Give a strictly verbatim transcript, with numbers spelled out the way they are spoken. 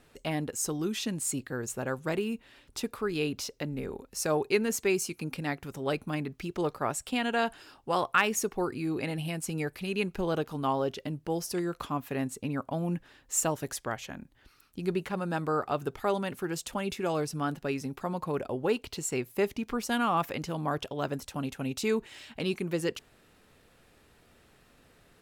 and solution seekers that are ready to create anew. So in this space, you can connect with like-minded people across Canada, while I support you in enhancing your Canadian political knowledge and bolster your confidence in your own self-expression. You can become a member of the Parliament for just twenty-two dollars a month by using promo code AWAKE to save fifty percent off until March eleventh, twenty twenty-two. And you can visit